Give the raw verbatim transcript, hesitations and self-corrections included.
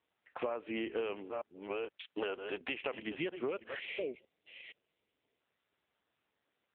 quasi ähm, destabilisiert wird.